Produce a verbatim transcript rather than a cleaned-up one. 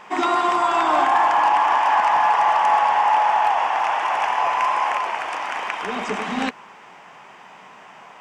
What a play!